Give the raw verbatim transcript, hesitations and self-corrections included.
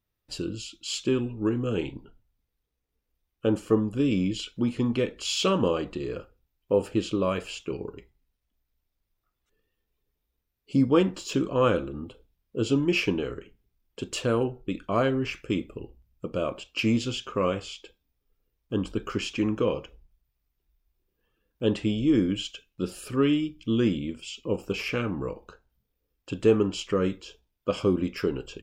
letters still remain, and from these we can get some idea of his life story. He went to Ireland as a missionary to tell the Irish people about Jesus Christ and the Christian God. And he used the three leaves of the shamrock to demonstrate the Holy Trinity.